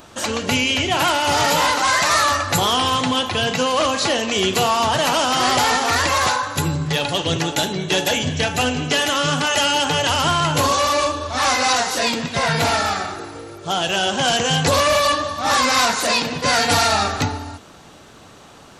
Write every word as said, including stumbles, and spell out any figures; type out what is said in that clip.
సుధీరా మామక దోష నివారా పుణ్యభవను దంజ దైత్య భంజనా హర హర హర శంకర హర హర హర శంకర